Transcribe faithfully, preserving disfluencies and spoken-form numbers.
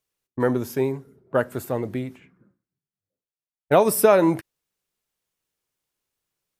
Remember the scene? Breakfast on the beach. And all of a sudden,